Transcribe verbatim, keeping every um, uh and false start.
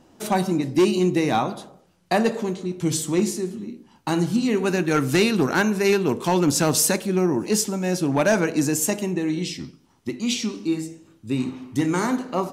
Fighting it day in, day out, eloquently, persuasively, and here, whether they're veiled or unveiled or call themselves secular or Islamist or whatever, is a secondary issue. The issue is the demand of